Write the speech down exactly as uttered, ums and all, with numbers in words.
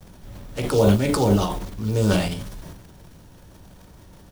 ไอ้โกรธแล้วไม่โกรธหรอกมันเหนื่อย